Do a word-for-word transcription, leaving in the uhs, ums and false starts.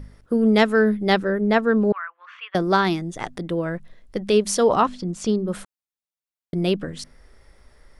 who never, never, never more will see the lions at the door that they've so often seen before. The neighbors.